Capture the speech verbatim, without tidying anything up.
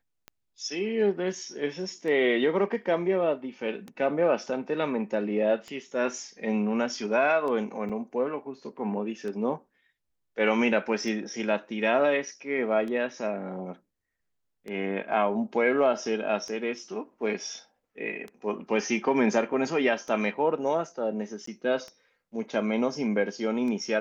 Sí, es, es este, yo creo que cambia, ba- difer- cambia bastante la mentalidad si estás en una ciudad o en, o en un pueblo, justo como dices, ¿no? Pero mira, pues si, si la tirada es que vayas a, eh, a un pueblo a hacer, a hacer esto, pues, eh, pu- pues, sí, comenzar con eso y hasta mejor, ¿no? Hasta necesitas mucha menos inversión inicial